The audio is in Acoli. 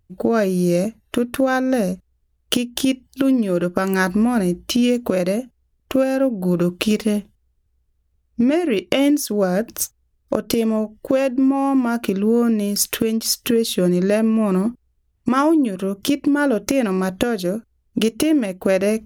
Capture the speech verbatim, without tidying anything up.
kwo iye tutwalle ki kit lunyodo pa ngat moni tye kwede twero gudo kite. Mary Ainsworth otimo kwed mo ma kilwongo ni Strange Situation i leb munu ma onyuto kit ma lutino matoco gitime kwede